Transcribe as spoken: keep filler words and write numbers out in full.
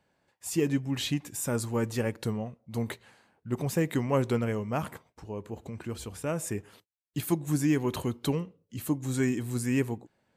S'il y a du bullshit, ça se voit directement. Donc, le conseil que moi je donnerais aux marques, pour, pour conclure sur ça, c'est il faut que vous ayez votre ton, il faut que vous ayez, vous ayez vos,